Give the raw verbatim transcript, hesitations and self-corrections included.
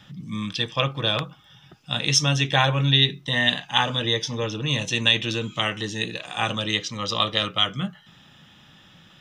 चाहिँ फरक कुरा हो यसमा चाहिँ कार्बनले त्यहाँ आरमा रिएक्सन गर्छ भने यहाँ चाहिँ नाइट्रोजन पार्टले चाहिँ आरमा रिएक्सन गर्छ अल्काइल पार्टमा